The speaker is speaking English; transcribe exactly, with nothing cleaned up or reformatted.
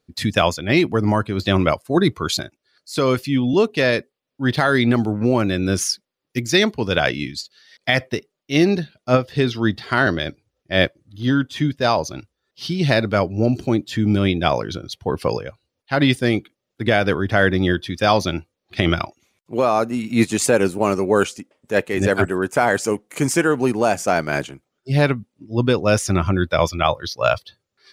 two thousand eight, where the market was down about forty percent. So if you look at retiree number one in this example that I used, at the end of his retirement at year two thousand, he had about one point two million dollars in his portfolio. How do you think the guy that retired in year two thousand came out? Well, you just said it was one of the worst decades yeah. ever to retire. So considerably less, I imagine. He had a little bit less than one hundred thousand dollars left.